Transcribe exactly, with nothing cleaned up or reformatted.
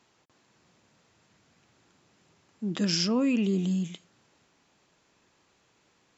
джой лилий